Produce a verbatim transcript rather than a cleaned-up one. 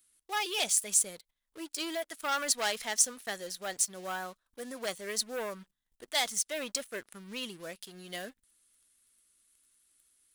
"Why, yes," they said, "we do let the farmer's wife have some feathers once in a while, when the weather is warm, but that is very different from really working, you know."